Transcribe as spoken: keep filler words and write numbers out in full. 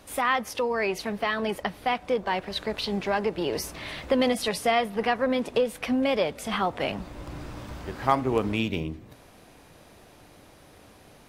Sad stories from families affected by prescription drug abuse. The minister says the government is committed to helping. You come to a meeting